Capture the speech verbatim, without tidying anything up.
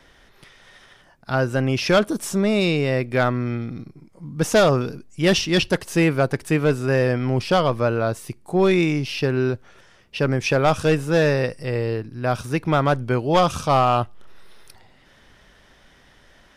אז אני שואל את עצמי גם, בסדר, יש, יש תקציב והתקציב הזה מאושר, אבל הסיכוי של, שהממשלה אחרי זה להחזיק מעמד ברוח ה...